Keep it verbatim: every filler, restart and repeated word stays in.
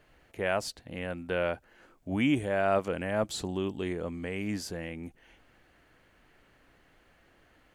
cast, and uh, we have an absolutely amazing